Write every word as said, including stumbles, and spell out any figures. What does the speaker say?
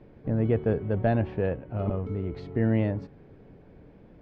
and they get the, the benefit of the experience.